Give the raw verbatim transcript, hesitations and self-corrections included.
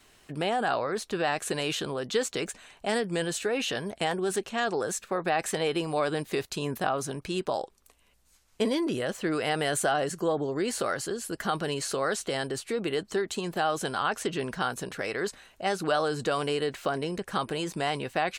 man-hours to vaccination logistics and administration and was a catalyst for vaccinating more than fifteen thousand people. In India, through M S I's Global Resources, the company sourced and distributed thirteen thousand oxygen concentrators, as well as donated funding to companies manufacturing